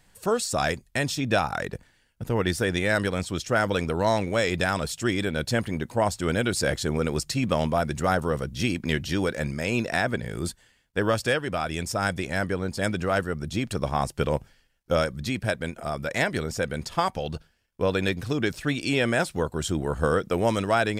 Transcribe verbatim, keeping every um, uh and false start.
first sight, and she died. Authorities say the ambulance was traveling the wrong way down a street and attempting to cross to an intersection when it was T-boned by the driver of a Jeep near Jewett and Main Avenues. They rushed everybody inside the ambulance and the driver of the Jeep to the hospital. Uh, the Jeep had been, uh, the ambulance had been toppled. Well, it included three E M S workers who were hurt. The woman riding